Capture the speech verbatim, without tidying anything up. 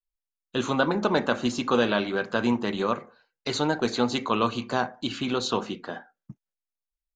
El fundamento metafísico de la libertad interior es una cuestión psicológica y filosófica.